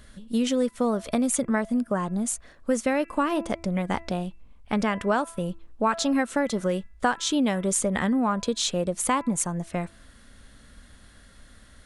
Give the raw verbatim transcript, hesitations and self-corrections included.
usually full of innocent mirth and gladness, was very quiet at dinner that day, and Aunt Wealthy, watching her furtively, thought she noticed an unwonted shade of sadness on the fair